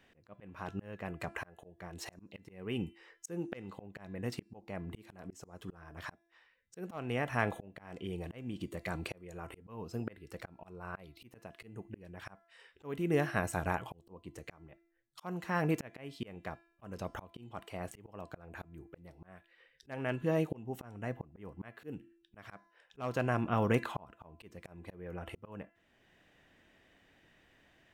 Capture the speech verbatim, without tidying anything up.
ก็เป็นพาร์ทเนอร์กันกับทางโครงการแชมป์ Engineering ซึ่งเป็นโครงการ Mentorship โปรแกรมที่คณะวิศวะจุฬานะครับซึ่งตอนนี้ทางโครงการเองได้มีกิจกรรม Career Roundtable ซึ่งเป็นกิจกรรมออนไลน์ที่จะจัดขึ้นทุกเดือนนะครับโดยที่เนื้อหาสาระของตัวกิจกรรมเนี่ยค่อนข้างที่จะใกล้เคียงกับ On the Job Talking Podcast ที่พวกเรากำลังทำอยู่เป็นอย่างมากดังนั้นเพื่อให้คุณผู้ฟังได้ผลประโยชน์มากขึ้นนะครับเราจะนำเอา record ของกิจกรรม Career Roundtable เนี่ย